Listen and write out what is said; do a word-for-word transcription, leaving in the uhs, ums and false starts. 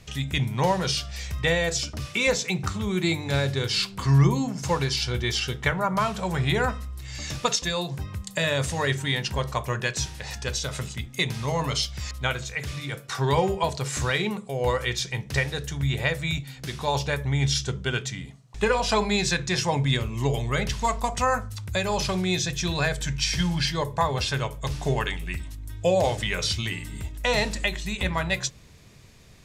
enormous. That is including uh, the screw for this uh, this uh, camera mount over here, but still uh, for a three inch quadcopter that's that's definitely enormous. Now that's actually a pro of the frame, or it's intended to be heavy because that means stability. That also means that this won't be a long range quadcopter. It also means that you'll have to choose your power setup accordingly, obviously. And actually in my next